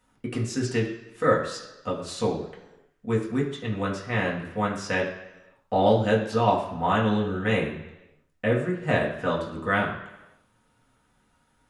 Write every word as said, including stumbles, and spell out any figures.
It consisted first of a sword, with which in one's hand if one said, "All heads off, mine will remain," every head fell to the ground.